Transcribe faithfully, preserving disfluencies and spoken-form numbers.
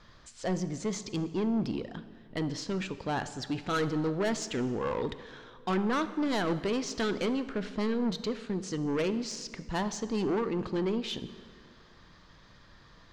as exist in India and the social classes we find in the Western world are not now based on any profound difference in race, capacity, or inclination.